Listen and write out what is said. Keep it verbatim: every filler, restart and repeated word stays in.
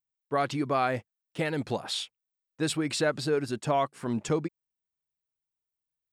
Brought to you by Canon Plus. This week's episode is a talk from Toby